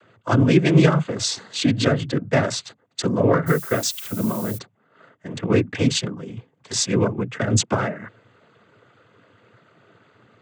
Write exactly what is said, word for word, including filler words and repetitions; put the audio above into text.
On leaving the office, she judged it best to lower her crest for the moment and to wait patiently to see what would transpire.